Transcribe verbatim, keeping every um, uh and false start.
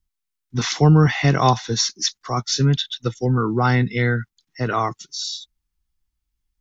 The former head office is proximate to the former Ryanair head office.